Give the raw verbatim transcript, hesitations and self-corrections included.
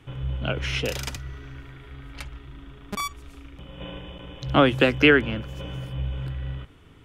Oh shit. Oh, he's back there again.